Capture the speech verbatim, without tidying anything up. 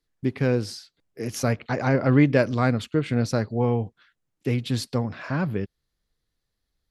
because it's like, I, I read that line of scripture and it's like, well, they just don't have it.